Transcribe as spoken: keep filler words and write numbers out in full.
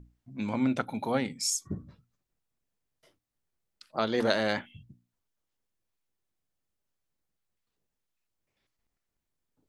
المهم انت تكون كويس. اه ليه بقى؟